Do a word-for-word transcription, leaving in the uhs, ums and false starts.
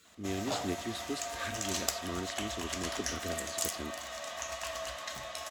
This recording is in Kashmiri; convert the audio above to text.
میٲنِس نیٚچوِس گوٚژھ تھَر ییٚلہِ آسمانَس منٛز روٗدمُت تہٕ بدل آسہِ گژھان